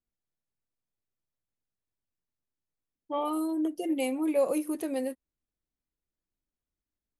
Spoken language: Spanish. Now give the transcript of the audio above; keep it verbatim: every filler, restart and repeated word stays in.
No, no tenemos. Lo, hoy justamente